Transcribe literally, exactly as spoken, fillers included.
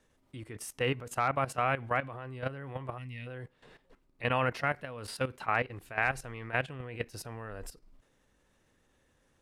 You could stay side by side, right behind the other, one behind the other. And on a track that was so tight and fast, I mean, imagine when we get to somewhere that's